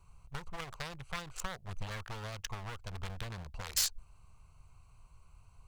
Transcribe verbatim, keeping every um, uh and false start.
Both were inclined to find fault with the archaeological work that had been done in the place.